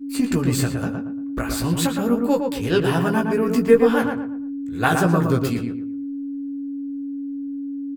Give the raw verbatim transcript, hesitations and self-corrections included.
सिटोलीसँग प्रशंसकहरूको खेल भावना विरोधी व्यवहार लाजमर्दो थियो।